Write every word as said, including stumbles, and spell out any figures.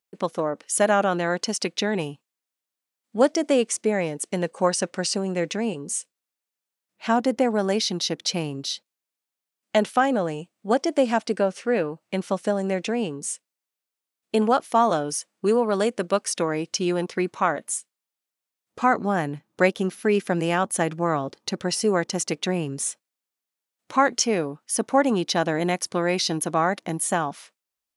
Mapplethorpe set out on their artistic journey. What did they experience in the course of pursuing their dreams? How did their relationship change? And finally, what did they have to go through in fulfilling their dreams? In what follows, we will relate the book story to you in three parts. Part one, breaking free from the outside world to pursue artistic dreams. Part two, supporting each other in explorations of art and self.